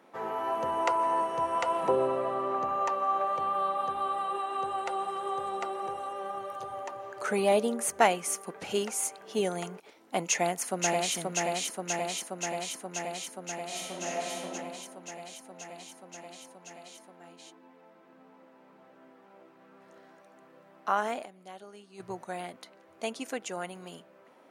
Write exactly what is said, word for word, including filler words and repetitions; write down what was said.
Creating space for peace, healing, and transformation. Transformation. Transformation. Transformation. Transformation. Transformation. I am Natalie Ubel Grant. Thank you for joining me.